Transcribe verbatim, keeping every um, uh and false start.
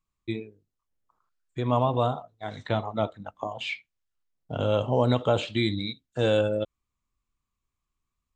فيما مضى يعني كان هناك نقاش، آه، هو نقاش ديني.